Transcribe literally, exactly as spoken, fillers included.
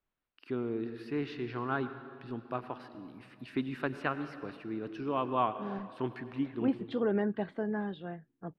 que c'est ces gens-là, ils, ils ont pas forcément, il, il fait du fan service, quoi. Si tu veux, il va toujours avoir ouais. son public. Donc... Oui, c'est toujours le même personnage, ouais. Un